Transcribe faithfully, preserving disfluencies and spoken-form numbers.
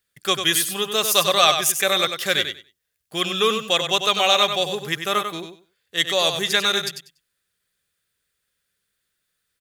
ଏକ ବିସ୍ମୃତ ସହର ଆବିଷ୍କାର ଲକ୍ଷ୍ୟରେ କୁନ୍‌ଲୁନ୍ ପର୍ବତମାଳାର ବହୁ ଭିତରକୁ ଏକ ଅଭିଯାନରେ